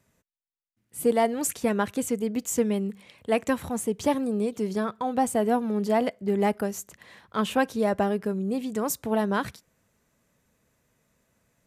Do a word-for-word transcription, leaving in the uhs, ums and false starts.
C'est l'annonce qui a marqué ce début de semaine. L'acteur français Pierre Niney devient ambassadeur mondial de Lacoste, un choix qui est apparu comme une évidence pour la marque.